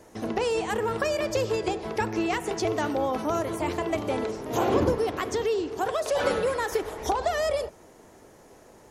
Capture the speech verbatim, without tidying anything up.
Бэй арван хайра жихилэн жок яасан чэнда мохор сайхан нэртэн хоргон дүгий гажри хоргон шүлэн юунаас холоо